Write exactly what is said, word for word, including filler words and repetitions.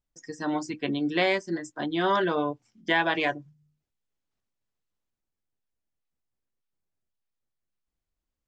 que sea música en inglés, en español o ya variado.